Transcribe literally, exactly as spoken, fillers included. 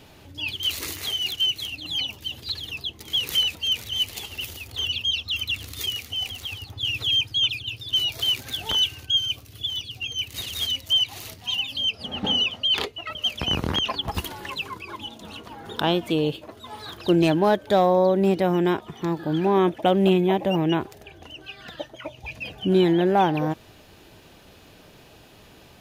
cái gì cũng niệm mua trâu nè cho họ nè họ cũng mua bao nè nhá cho họ nè nè nó là nè